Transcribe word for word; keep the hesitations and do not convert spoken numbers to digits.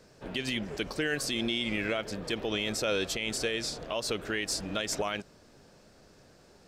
It gives you the clearance that you need, and you don't have to dimple the inside of the chainstays. Also creates nice lines.